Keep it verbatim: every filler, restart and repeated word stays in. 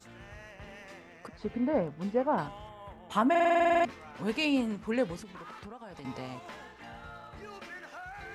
그치. 근데 문제가 밤에 외계인 본래 모습으로 돌아가야 된대.